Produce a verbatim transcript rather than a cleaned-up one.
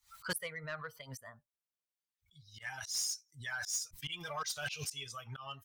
because they remember things then. Yes, yes. Being that our specialty is like non